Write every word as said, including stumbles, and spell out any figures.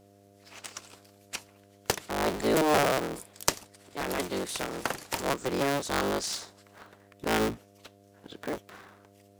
I do, um, yeah, I may do some more videos on this then. There's a grip.